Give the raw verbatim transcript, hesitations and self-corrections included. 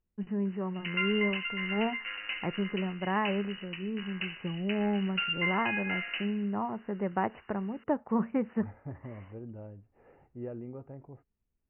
de um idioma neutro, né? A gente lembrar ele de origem do idioma, de lá do latim, nossa, debate para muita coisa. É verdade. E a língua está em